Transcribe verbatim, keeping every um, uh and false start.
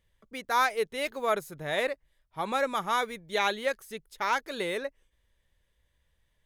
पिता एतेक वर्ष धरि हमर महाविद्यालयक शिक्षाक लेल